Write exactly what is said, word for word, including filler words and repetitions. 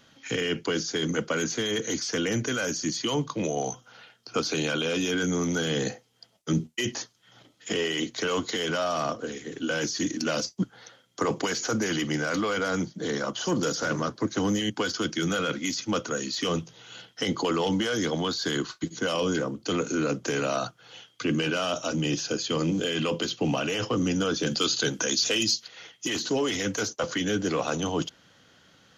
Eh, pues eh, me parece excelente la decisión, como lo señalé ayer en un, eh, un tweet. Eh, creo que era eh, la, las propuestas de eliminarlo eran eh, absurdas, además porque es un impuesto que tiene una larguísima tradición en Colombia. Digamos, eh, fue creado digamos, durante la primera administración eh, López Pumarejo en mil novecientos treinta y seis y estuvo vigente hasta fines de los años ochenta.